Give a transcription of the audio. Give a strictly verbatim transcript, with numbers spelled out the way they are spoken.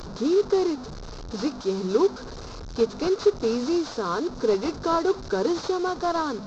ڈھیل کٔرِتھ زِ کینٛہہ لُکھ کِتھ کٔنۍ چھِ تیزی سان کریڈٹ کارڈُک قرض جمع کران۔